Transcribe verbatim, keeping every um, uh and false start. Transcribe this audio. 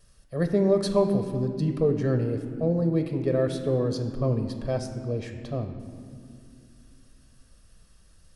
Everything looks hopeful for the depot journey if only we can get our stores and ponies past the glacier tongue.